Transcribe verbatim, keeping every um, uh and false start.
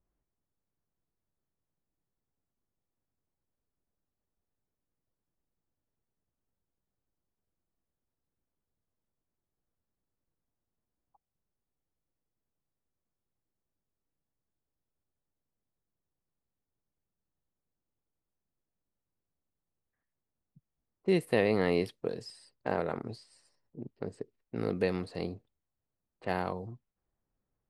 Sí, está bien, ahí después hablamos. Entonces, nos vemos ahí. Chao.